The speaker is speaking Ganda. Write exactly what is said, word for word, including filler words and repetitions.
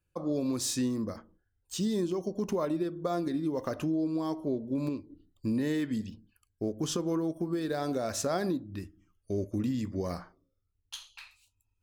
bw'omusimba kiyinza okukutwalira ebbanga eriri wakati w'omwaka ogumu n'ebiri okusobola okubeera ng'asaanidde okuliibwa.